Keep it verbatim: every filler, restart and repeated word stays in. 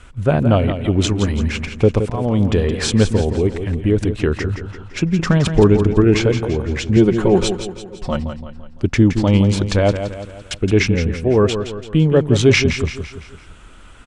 That night, it was arranged that the following day Smith Oldwick and Bertha Kircher should be transported to British headquarters near the coast plain, the two planes attached Expeditionary Force being requisitioned for